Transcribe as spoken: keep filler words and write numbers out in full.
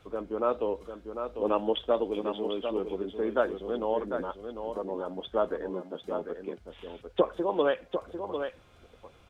Il campionato, campionato non ha mostrato quelle che sono le sue potenzialità, che sono enormi, ma non le ha mostrate e non sappiamo perché. Secondo me, secondo me